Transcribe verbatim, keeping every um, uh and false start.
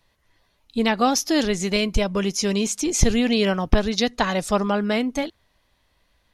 In agosto i residenti abolizionisti si riunirono per rigettare formalmente